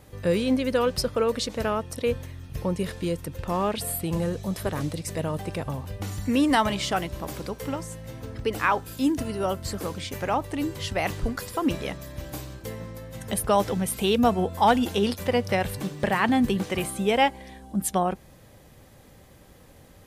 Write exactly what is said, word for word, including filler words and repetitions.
eure individualpsychologische Beraterin und ich biete Paar-, Single- und Veränderungsberatungen an. Mein Name ist Janet Papadopoulos. Ich bin auch individualpsychologische Beraterin, Schwerpunkt Familie. Es geht um ein Thema, das alle Eltern dürfte brennend interessieren, und zwar